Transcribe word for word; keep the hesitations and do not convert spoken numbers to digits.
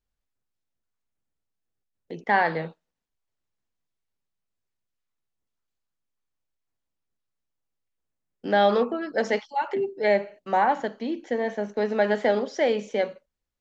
Itália. Não, nunca ouvi. Eu sei que lá tem é, massa, pizza, né, essas coisas, mas assim, eu não sei se é.